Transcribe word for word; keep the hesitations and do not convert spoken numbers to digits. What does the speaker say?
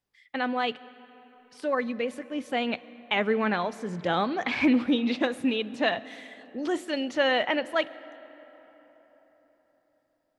And I'm like, so are you basically saying everyone else is dumb and we just need to listen to, and it's like,